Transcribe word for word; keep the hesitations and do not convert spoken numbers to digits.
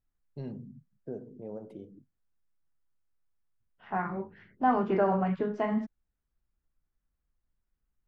嗯，是没有问题。好，那我觉得我们就这样